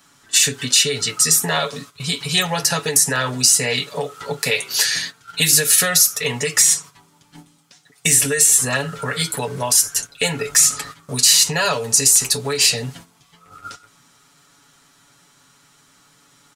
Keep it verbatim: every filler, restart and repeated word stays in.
should be changed. It's now here what happens now, we say, oh, okay, if the first index is less than or equal last index, which now in this situation